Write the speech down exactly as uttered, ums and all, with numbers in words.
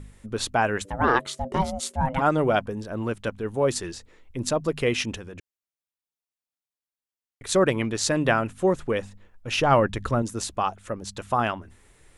bespatters the rocks, the peasants throw down their weapons and lift up their voices in supplication to the dragon, exhorting him to send down forthwith a shower to cleanse the spot from its defilement.